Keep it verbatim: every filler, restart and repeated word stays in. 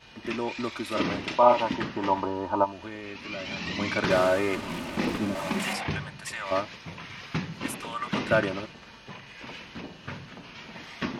Lo, lo que usualmente pasa, que si el hombre deja a la mujer, que la dejan como encargada de, y simplemente se va, es todo lo contrario, ¿no?